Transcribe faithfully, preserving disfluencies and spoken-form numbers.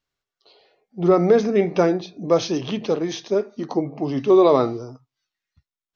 Durant més de vint anys va ser guitarrista i compositor de la banda.